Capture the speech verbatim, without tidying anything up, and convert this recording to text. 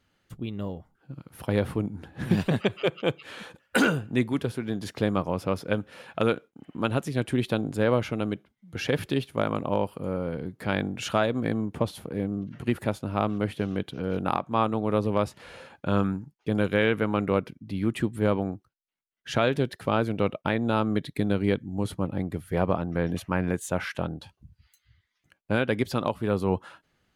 We know. Frei erfunden. Nee, gut, dass du den Disclaimer raushaust. Ähm, also man hat sich natürlich dann selber schon damit beschäftigt, weil man auch äh, kein Schreiben im Post, im Briefkasten haben möchte mit äh, einer Abmahnung oder sowas. Ähm, generell, wenn man dort die YouTube-Werbung schaltet quasi und dort Einnahmen mit generiert, muss man ein Gewerbe anmelden, ist mein letzter Stand. Äh, da gibt es dann auch wieder so